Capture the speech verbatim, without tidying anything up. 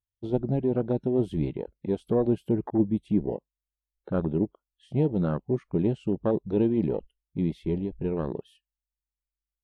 Загнали рогатого зверя, и оставалось только убить его. Как вдруг с неба на опушку леса упал гравелет, и веселье прервалось.